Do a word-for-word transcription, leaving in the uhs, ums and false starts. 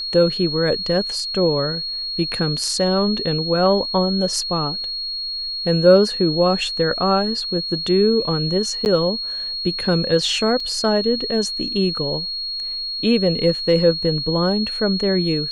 though he were at death's door, become sound and well on the spot. And those who wash their eyes with the dew on this hill become as sharp-sighted as the eagle, even if they have been blind from their youth.